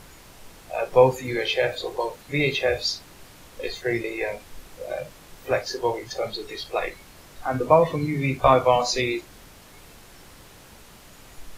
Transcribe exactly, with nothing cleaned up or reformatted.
uh, both U H Fs or both V H Fs. It's really uh, uh, flexible in terms of display. And the Baofeng U V five R C